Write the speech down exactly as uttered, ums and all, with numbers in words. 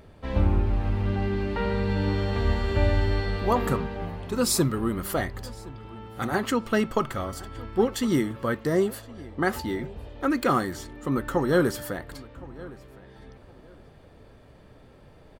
Welcome to the Simba Room Effect, an actual play podcast brought to you by Dave, Matthew, and the guys from the Coriolis Effect.